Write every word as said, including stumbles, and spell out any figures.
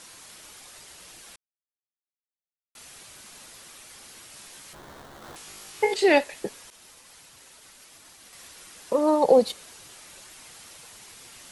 但是，嗯，我觉